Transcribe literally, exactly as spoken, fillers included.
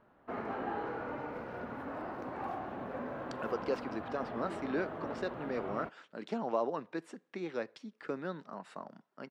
Le podcast que vous écoutez en ce moment, c'est le concept numéro un, dans lequel on va avoir une petite thérapie commune ensemble.